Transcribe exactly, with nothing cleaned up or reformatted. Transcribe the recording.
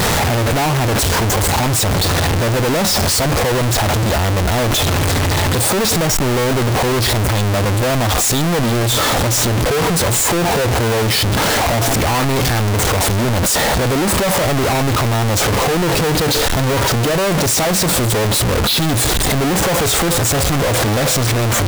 and it now had its proof of concept. Nevertheless, some problems had to be ironed out. The first lesson learned in the Polish campaign by the Wehrmacht senior leaders was the importance of full cooperation of the army and Luftwaffe units. Where the Luftwaffe and the army commanders were co-located and worked together, decisive results were achieved. In the Luftwaffe's first assessment of the lessons learned from